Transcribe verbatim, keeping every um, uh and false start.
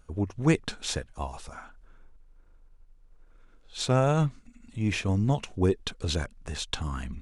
would wit, said Arthur. Sir, ye shall not wit as at this time.